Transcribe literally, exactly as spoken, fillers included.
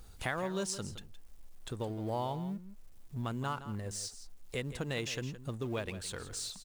Carol listened to the long, monotonous intonation of the wedding service.